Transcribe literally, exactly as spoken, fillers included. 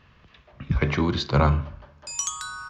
хочу в ресторан